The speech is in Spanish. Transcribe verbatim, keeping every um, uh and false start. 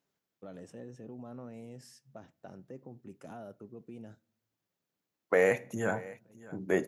La naturaleza del ser humano es bastante complicada. ¿Tú qué opinas? Bestia. De